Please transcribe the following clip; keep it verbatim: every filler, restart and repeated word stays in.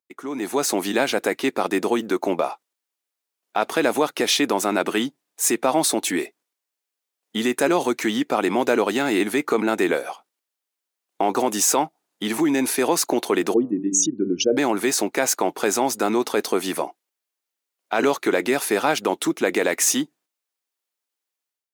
clone et voit son village attaqué par des droïdes de combat. Après l'avoir caché dans un abri, ses parents sont tués. Il est alors recueilli par les Mandaloriens et élevé comme l'un des leurs. En grandissant, il voue une haine féroce contre les droïdes et décide de ne jamais enlever son casque en présence d'un autre être vivant. Alors que la guerre fait rage dans toute la galaxie,